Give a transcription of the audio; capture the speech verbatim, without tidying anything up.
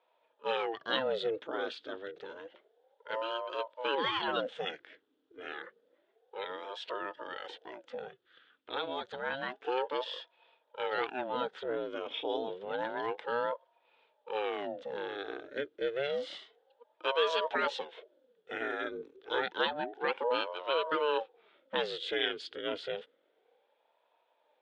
And I was impressed every time. I mean, if they didn't think there, I really started harassment too. But I walked around that campus, and I walked through the hall of whatever they call it, and uh, it, it is, it is impressive. And I, I would recommend if anybody has a chance to go see